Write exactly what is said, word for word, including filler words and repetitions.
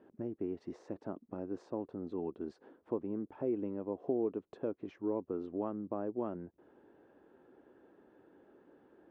Maybe it is set up by the Sultan's orders for the impaling of a horde of Turkish robbers one by one.